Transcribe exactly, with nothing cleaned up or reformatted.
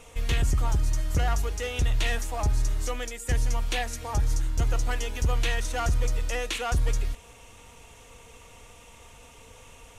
Fly off a day in the Air Force. So many cents in my passports. Dumped up honey and give a man shots. Make the exhaust, make the